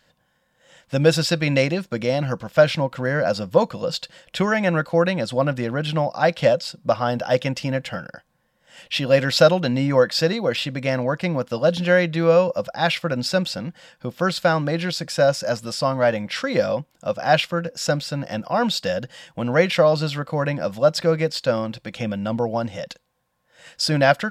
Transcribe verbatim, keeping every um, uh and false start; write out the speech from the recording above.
The Mississippi native began her professional career as a vocalist, touring and recording as one of the original Ikettes behind Ike and Tina Turner. She later settled in New York City, where she began working with the legendary duo of Ashford and Simpson, who first found major success as the songwriting trio of Ashford, Simpson, and Armstead when Ray Charles's recording of Let's Go Get Stoned became a number one hit. Soon after,